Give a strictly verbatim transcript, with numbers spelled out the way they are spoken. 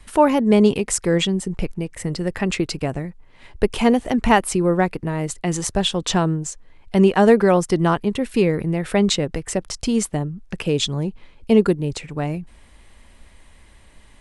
four had many excursions and picnics into the country together, but Kenneth and Patsy were recognized as especial chums, and the other girls did not interfere in their friendship except tease them, occasionally, in a good-natured way.